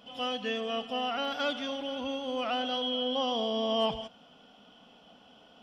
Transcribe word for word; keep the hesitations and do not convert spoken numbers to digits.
قد وقع أجره على الله